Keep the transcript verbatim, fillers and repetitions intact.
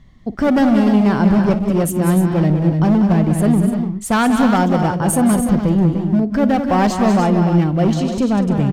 ಮುಖದ ಮೇಲಿನ ಅಭಿವ್ಯಕ್ತಿಯ ಸ್ನಾಯುಗಳನ್ನು ಅಲುಗಾಡಿಸಲು ಸಾಧ್ಯವಾಗದ ಅಸಮರ್ಥತೆಯು ಮುಖದ ಪಾರ್ಶ್ವವಾಯುವಿನ ವೈಶಿಷ್ಟ್ಯವಾಗಿದೆ.